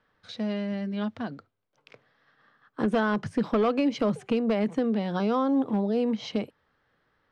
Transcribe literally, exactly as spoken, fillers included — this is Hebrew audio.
שנראה פג. אז הפסיכולוגים שעוסקים בעצם בהיריון אומרים ש...